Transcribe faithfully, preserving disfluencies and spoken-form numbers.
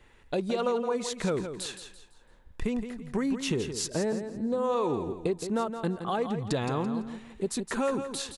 A yellow waistcoat, pink breeches, and no, it's not an eiderdown, it's a coat.